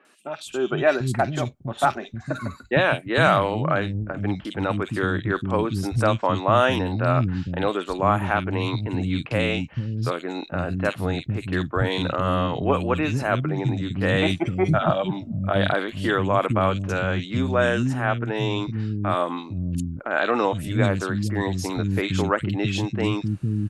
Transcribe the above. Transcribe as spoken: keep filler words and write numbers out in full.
That's true, but yeah, let's catch up. What's happening? Yeah, yeah. Oh, I, I've been keeping up with your, your posts and stuff online, and uh, I know there's a lot happening in the U K, so I can uh, definitely pick your brain. Uh, what what is happening in the U K? Um, I, I hear a lot about uh, U L E Z happening. Um, I don't know if you guys are experiencing the facial recognition thing